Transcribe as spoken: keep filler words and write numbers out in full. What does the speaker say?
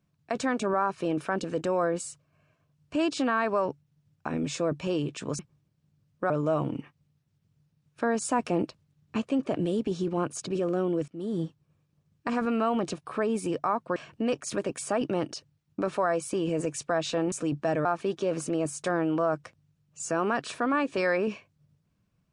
I turned to Rafi in front of the doors. Paige and I will... I'm sure Paige will... We're alone. For a second, I think that maybe he wants to be alone with me. I have a moment of crazy awkward mixed with excitement before I see his expression. Sleep better. Rafi gives me a stern look. So much for my theory.